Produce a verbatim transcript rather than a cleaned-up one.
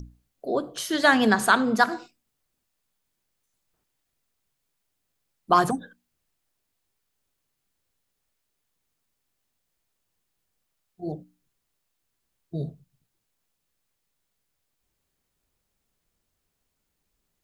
고추장이나 쌈장? 맞아? 오, 오.